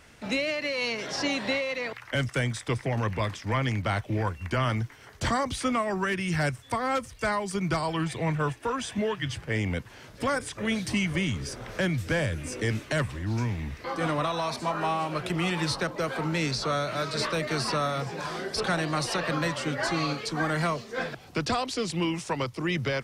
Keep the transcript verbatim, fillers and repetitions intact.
Did it. She did it. And thanks to former Bucs running back Warrick Dunn, Thompson already had five thousand dollars on her first mortgage payment, flat screen T Vs, and beds in every room. You know, when I lost my mom, a community stepped up for me, so I, I just think it's, uh, it's kind of my second nature to, to want to help. The Thompsons moved from a three-bed